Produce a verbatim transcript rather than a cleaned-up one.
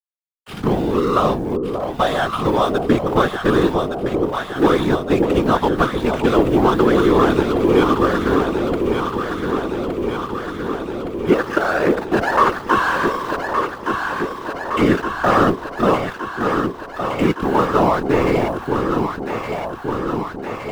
True love. I answer one the big question is, were you thinking of a particular woman when you were in the universe? Yes, I. If Earth, it was our day.